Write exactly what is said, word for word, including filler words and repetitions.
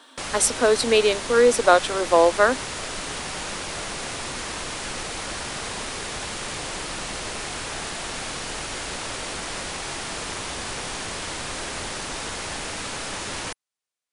I suppose you made inquiries about your revolver?